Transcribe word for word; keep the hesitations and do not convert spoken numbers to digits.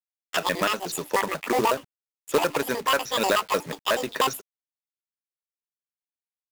Además de su forma cruda, suele presentarse en latas metálicas